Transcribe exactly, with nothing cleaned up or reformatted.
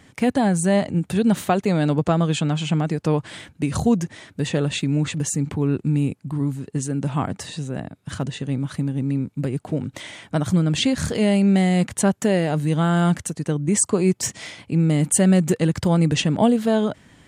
הקטע הזה, פשוט נפלתי ממנו בפעם הראשונה ששמעתי אותו, בייחוד בשל השימוש בסימפול מ-Groove is in the Heart, שזה אחד השירים הכי מרימים ביקום. ואנחנו נמשיך עם קצת אווירה, קצת יותר דיסקואית, עם צמד אלקטרוני בשם אוליבר,